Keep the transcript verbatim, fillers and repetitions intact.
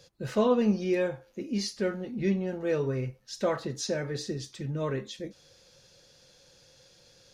The following year the Eastern Union Railway started services to Norwich.